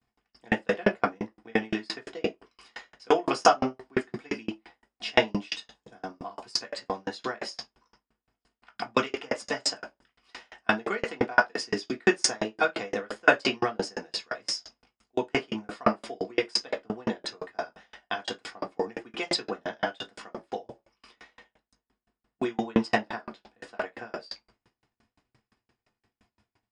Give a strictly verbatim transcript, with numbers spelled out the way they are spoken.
And if they don't come in, we only lose fifteen. So all of a sudden, we've completely changed um, our perspective on this race. But it gets better. And the great thing about this is we could say, okay, there are thirteen runners in this race. We're picking the front four. We expect the winner to occur out of the front four. And if we get a winner out of the front four, we will win ten pounds if that occurs.